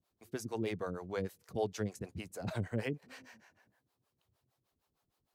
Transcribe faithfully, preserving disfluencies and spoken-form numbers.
physical labor with cold drinks and pizza, right?